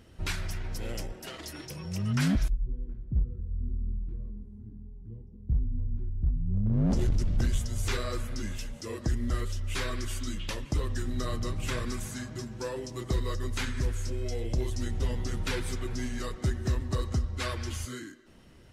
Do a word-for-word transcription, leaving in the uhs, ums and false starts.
With the bitch besides me, she thuggin' out, she tryna sleep. I'm thuggin' out, I'm tryna see the road, but all I can see are four horsemen coming closer to me. I think I'm about to die, we'll see.